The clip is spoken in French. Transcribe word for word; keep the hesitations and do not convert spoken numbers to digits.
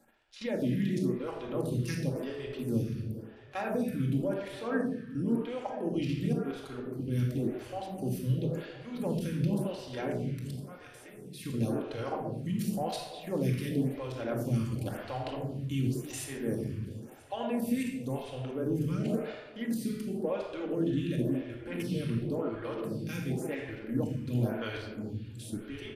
qui avait eu les honneurs de notre quatorzième épisode. Avec le droit du sol, l'auteur originaire de ce que l'on pourrait appeler la France profonde nous entraîne dans son sillage pour traverser sur la hauteur une France sur laquelle il pose à la fois un regard tendre et aussi sévère. En effet, dans son nouvel ouvrage, il se propose de relier la ville de Pellemere dans le Lot avec celle de Lure dans la Meuse. Ce périple